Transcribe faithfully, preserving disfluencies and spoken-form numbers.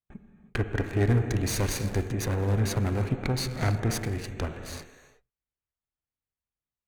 que prefiere utilizar sintetizadores analógicos antes que digitales.